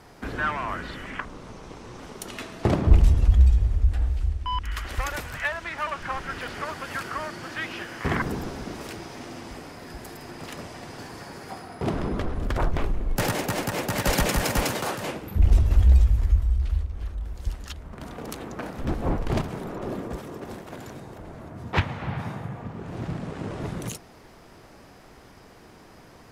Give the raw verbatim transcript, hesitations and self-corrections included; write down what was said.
It's now ours. Spotted an enemy helicopter just north of your current position.